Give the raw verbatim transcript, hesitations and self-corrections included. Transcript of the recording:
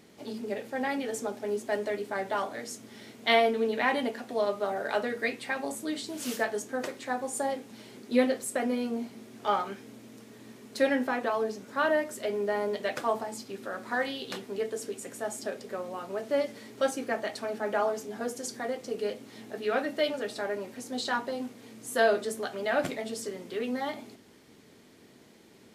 You can get it for ninety dollars this month when you spend thirty-five dollars. And when you add in a couple of our other great travel solutions, you've got this perfect travel set, you end up spending um, two hundred five dollars in products, and then that qualifies you for a party. You can get the Sweet Success tote to go along with it. Plus you've got that twenty-five dollars in Hostess credit to get a few other things or start on your Christmas shopping. So just let me know if you're interested in doing that.